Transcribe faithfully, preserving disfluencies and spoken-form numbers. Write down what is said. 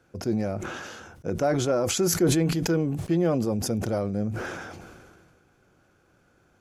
Także, a wszystko dzięki tym pieniądzom centralnym.